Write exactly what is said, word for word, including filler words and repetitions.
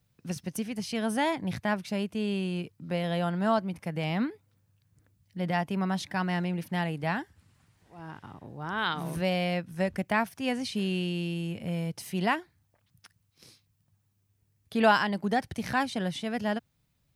וספציפית השיר הזה נכתב כשהייתי בהיריון מאוד מתקדם, לדעתי ממש כמה ימים לפני הלידה. וואו, וואו. ו- וכתבתי איזושהי אה, תפילה. כאילו, הנקודת פתיחה של לשבת ליד